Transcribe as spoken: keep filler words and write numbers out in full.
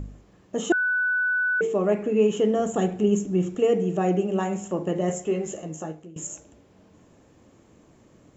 A short road for recreational cyclists with clear dividing lines for pedestrians and cyclists.